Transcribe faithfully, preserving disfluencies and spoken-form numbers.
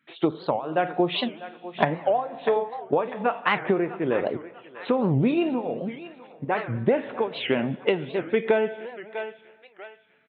to solve that question, and also what is the accuracy level. So we know that this question is difficult